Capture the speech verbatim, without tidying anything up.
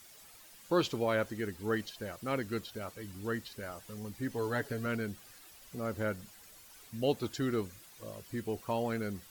First of all, I have to get a great staff, not a good staff, a great staff. And when people are recommending, you know, I've had multitude of uh, people calling and